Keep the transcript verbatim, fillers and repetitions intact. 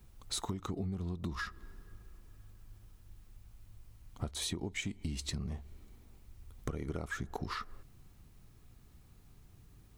сколько умерло душ от всеобщей истины, проигравшей куш.